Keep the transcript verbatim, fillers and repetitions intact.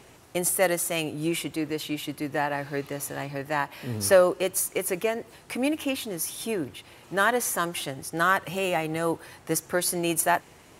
instead of saying, you should do this, you should do that, I heard this and I heard that. Mm-hmm. So it's, it's again, communication is huge, not assumptions, not, hey, I know this person needs that.